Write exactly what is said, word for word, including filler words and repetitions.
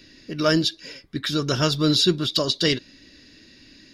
headlines because of the husband's superstar status.